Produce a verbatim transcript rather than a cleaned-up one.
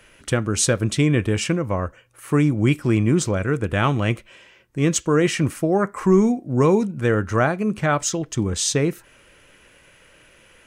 September seventeenth edition of our free weekly newsletter, The Downlink, the Inspiration four crew rode their Dragon capsule to a safe